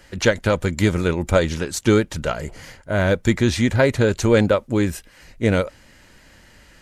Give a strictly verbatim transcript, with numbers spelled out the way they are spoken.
jacked up a Give a Little page, let's do it today, uh, because you'd hate her to end up with, you know,